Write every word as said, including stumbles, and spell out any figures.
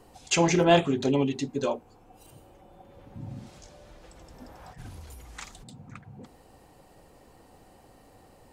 Facciamoci le Mercury, togliamo di tipi dopo.